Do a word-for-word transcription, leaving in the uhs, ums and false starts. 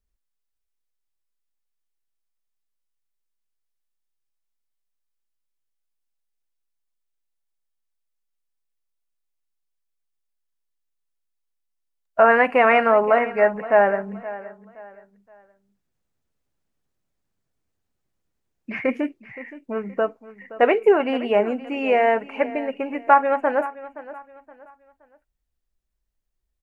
اه انا كمان والله بجد فعلا. بالظبط. طب انتي قوليلي، يعني انتي آه، بتحبي انك انتي تصاحبي مثلا ناس؟